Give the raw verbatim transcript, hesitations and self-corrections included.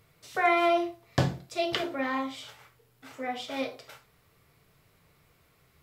Spray. Take your brush, brush it.